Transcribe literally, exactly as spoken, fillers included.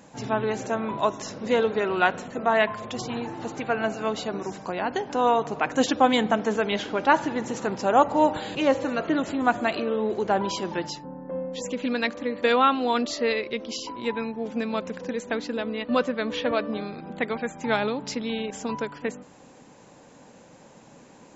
W festiwalu jestem od wielu, wielu lat. Chyba jak wcześniej festiwal nazywał się Mrówkojady, to, to tak. To jeszcze pamiętam te zamierzchłe czasy, więc jestem co roku i jestem na tylu filmach, na ilu uda mi się być. Wszystkie filmy, na których byłam, łączy jakiś jeden główny motyw, który stał się dla mnie motywem przewodnim tego festiwalu, czyli są to kwestie